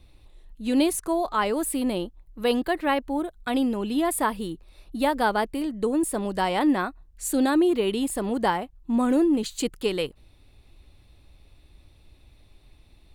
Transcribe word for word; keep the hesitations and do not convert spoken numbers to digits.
UNESCO आयओसीने Venkatraipur आणि नोलियासाही या गावातील दोन समुदायांना त्सुनामी रेडी समुदाय म्हणून निश्चित केले.